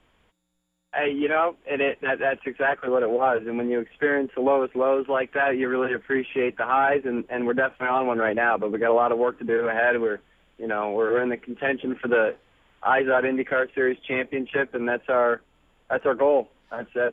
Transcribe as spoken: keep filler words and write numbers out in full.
Uh, you know, and it, that, that's exactly what it was. And when you experience the lowest lows like that, you really appreciate the highs, and, and we're definitely on one right now. But we got a lot of work to do ahead. We're, you know, we're in the contention for the I Z O D IndyCar Series championship, and that's our that's our goal. That's, that's